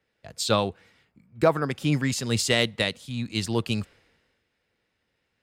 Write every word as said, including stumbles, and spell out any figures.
So Governor McKee recently said that he is looking